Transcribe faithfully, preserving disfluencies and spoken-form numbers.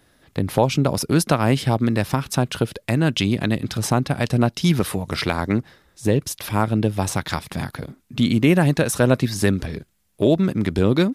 Denn Forschende aus Österreich haben in der Fachzeitschrift Energy eine interessante Alternative vorgeschlagen: selbstfahrende Wasserkraftwerke. Die Idee dahinter ist relativ simpel. Oben im Gebirge